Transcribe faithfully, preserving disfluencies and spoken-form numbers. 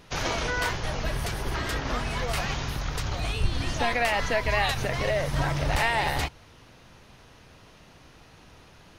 Check it out, check it out, check it out, check it out.